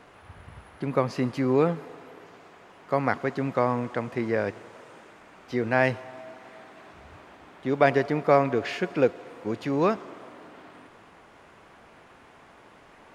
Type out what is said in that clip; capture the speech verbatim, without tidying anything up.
Chúng con xin Chúa có mặt với chúng con trong thời giờ chiều nay. Chúa ban cho chúng con được sức lực của Chúa